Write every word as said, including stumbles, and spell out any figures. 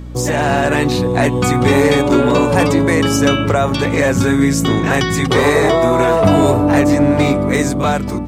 Вся раньше о тебе думал, а теперь все правда, я зависну на тебе, дураку. Один миг, весь бар тут